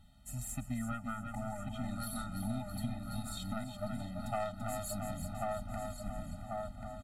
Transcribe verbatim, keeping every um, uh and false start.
Mississippi River Gorge is unique to this stretch of the entire Mississippi.